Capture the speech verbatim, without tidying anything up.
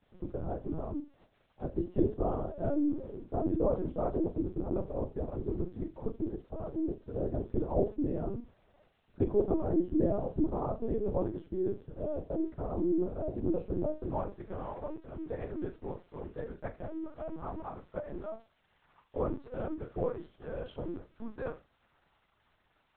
Sicherheit haben. Als ich Kind war, ähm, sahen die Leute im Stadion noch ein bisschen anders aus. Die haben also lustige Kutten getragen mit äh, ganz viel Aufnähern. Trikots haben eigentlich mehr auf dem Rasen eine Rolle gespielt. Äh, dann kamen äh, die wunderschönen neunziger und ähm, der Hedonismus und David Beckham ähm, haben alles verändert. Und ähm, bevor ich äh, schon zu sehr